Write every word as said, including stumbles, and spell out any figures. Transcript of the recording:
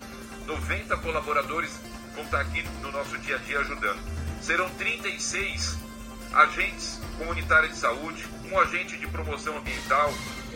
noventa colaboradores vão estar aqui no nosso dia a dia ajudando. Serão trinta e seis agentes comunitários de saúde, um agente de promoção ambiental,